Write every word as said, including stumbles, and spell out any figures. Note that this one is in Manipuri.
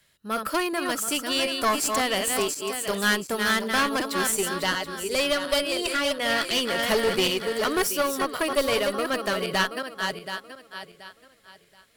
ꯃꯈꯣꯏꯅ ꯃꯁꯤꯒꯤ ꯇꯣꯁꯇꯔ ꯑꯁꯤ ꯇꯣꯉꯥꯟ ꯇꯣꯉꯥꯟꯕ ꯃꯆꯨꯁꯤꯡꯗ ꯂꯩꯔꯝꯒꯅꯤ ꯍꯥꯏꯅ ꯑꯩꯅ ꯈꯜꯂꯨꯗꯦ ꯑꯃꯁꯨꯡ ꯃꯈꯣꯏꯗ ꯂꯩꯔꯝꯕ ꯃꯇꯝꯗ